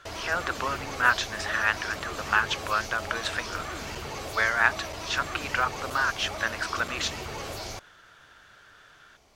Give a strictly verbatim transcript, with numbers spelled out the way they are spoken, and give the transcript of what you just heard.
He held a burning match in his hand until the match burned up to his finger, whereat Chunky dropped the match with an exclamation.